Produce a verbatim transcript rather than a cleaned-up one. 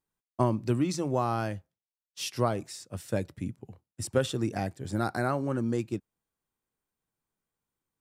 Um, the reason why strikes affect people, especially actors, and I, and I don't want to make it